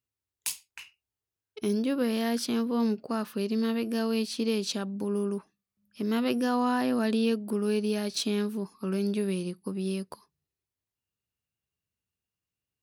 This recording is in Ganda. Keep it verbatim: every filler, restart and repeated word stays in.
Enjuba eya kyenvu omukwafu eri mabega w'ekire ekya bbululu. Emabega waayo waliyo eggulu erya kyenvu olw'enjuba erikubyeko.